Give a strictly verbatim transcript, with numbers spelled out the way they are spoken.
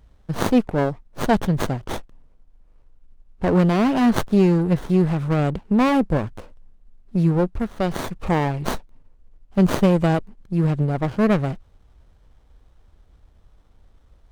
the sequel such and such. But when I ask you if you have read my book, you will profess surprise and say that you have never heard of it.